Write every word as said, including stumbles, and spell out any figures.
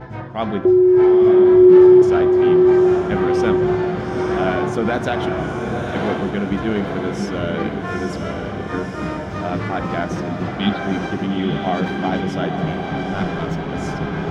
probably the side team ever assembled. Uh, so that's actually what we're going to be doing for this uh, for this uh, podcast, and basically giving you our five-a-side team.